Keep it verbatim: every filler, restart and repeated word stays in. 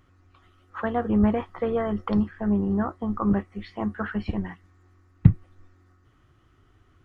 Fue la primera estrella del tenis femenino en convertirse en profesional.